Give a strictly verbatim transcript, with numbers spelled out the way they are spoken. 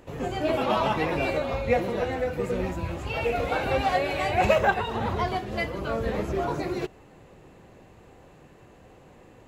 Lihat